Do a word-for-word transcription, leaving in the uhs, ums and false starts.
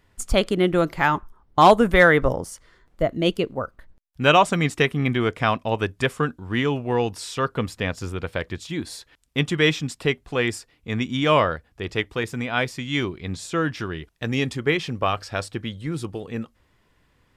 It's taking into account all the variables that make it work. And that also means taking into account all the different real-world circumstances that affect its use. Intubations take place in the E R, they take place in the I C U, in surgery, and the intubation box has to be usable in